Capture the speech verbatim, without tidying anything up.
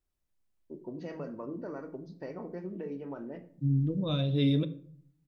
cũng sẽ bền vững, tức là nó cũng sẽ có một cái hướng đi cho mình đấy. Ừ, đúng rồi thì